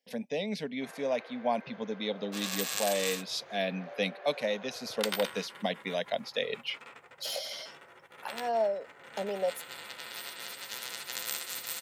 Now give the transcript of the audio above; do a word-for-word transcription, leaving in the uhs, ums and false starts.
different things, or do you feel like you want people to be able to read your plays and think, okay, this is sort of what this might be like on stage? Uh, I mean, that's